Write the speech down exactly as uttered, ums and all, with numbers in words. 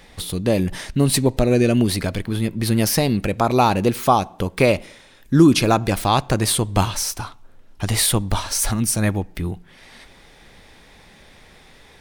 del non si può parlare della musica perché bisogna, bisogna sempre parlare del fatto che lui ce l'abbia fatta, adesso basta, adesso basta, non se ne può più.